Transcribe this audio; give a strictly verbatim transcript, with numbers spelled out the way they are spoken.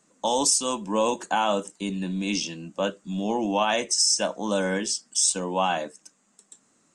also broke out in the mission, but more white settlers survived.